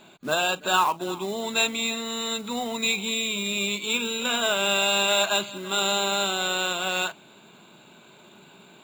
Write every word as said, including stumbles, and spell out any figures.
ما تعبدون من دونه إلا أسماء